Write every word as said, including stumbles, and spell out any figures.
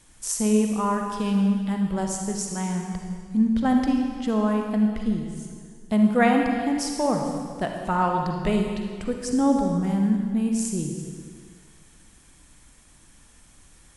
Save our King and bless this land in plenty, joy, and peace, and grant henceforth that foul debate twixt noble men may cease.